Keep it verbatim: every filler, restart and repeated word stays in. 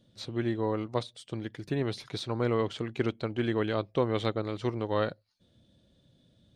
saab ülikool vastutustundlikelt inimestelt, kes on oma elu jooksul kirjutanud ülikooli anatoomia osakonnal surnukoha